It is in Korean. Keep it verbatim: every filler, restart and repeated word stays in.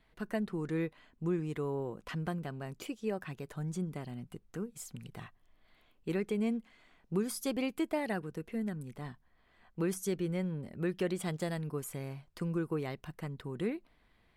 박한 돌을 물 위로 담방담방 튀기어 가게 던진다라는 뜻도 있습니다. 이럴 때는 물수제비를 뜨다라고도 표현합니다. 물수제비는 물결이 잔잔한 곳에 둥글고 얄팍한 돌을